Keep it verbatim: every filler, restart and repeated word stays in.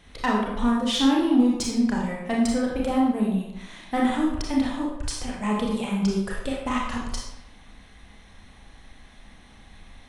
out upon the shiny new tin gutter until it began raining, and hoped and hoped that Raggedy Andy could get back up to